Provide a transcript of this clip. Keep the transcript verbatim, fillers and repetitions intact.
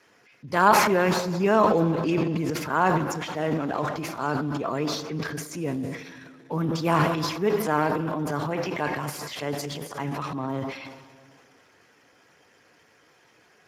dafür hier, um eben diese Fragen zu stellen und auch die Fragen, die euch interessieren. Und ja, ich würde sagen, unser heutiger Gast stellt sich jetzt einfach mal